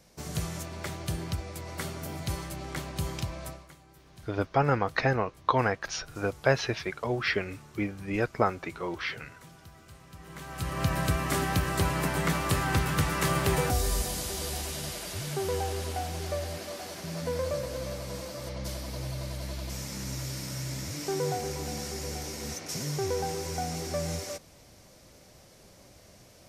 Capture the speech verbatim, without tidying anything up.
The Panama Canal connects the Pacific Ocean with the Atlantic Ocean.